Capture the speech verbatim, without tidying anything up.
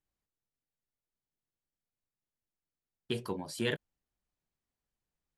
Y es como cierto.